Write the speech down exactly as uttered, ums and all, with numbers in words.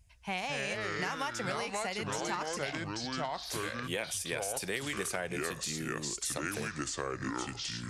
Hey, hey, not much. I'm really excited to talk today. Really talk today. Yes, yes. Today we decided yes, to do yes, today something. we decided to do